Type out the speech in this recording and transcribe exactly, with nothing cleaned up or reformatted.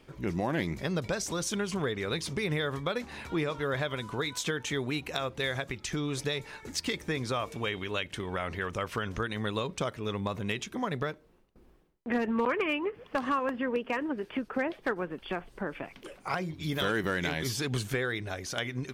Good morning. And the best listeners in radio. Thanks for being here, everybody. We hope you're having a great start to your week out there. Happy Tuesday. Let's kick things off the way we like to around here with our friend Brittany Merlot, talking a little Mother Nature. Good morning, Brett. Good morning. So how was your weekend? Was it too crisp or was it just perfect? I, you know, very, very nice. It was, it was very nice. I